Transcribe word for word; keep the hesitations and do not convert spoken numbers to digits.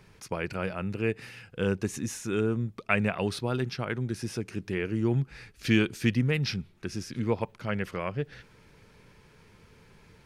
zwei, drei andere. Äh, das ist äh, eine Auswahlentscheidung, das ist ein Kriterium für, für die Menschen. Das ist überhaupt keine Frage.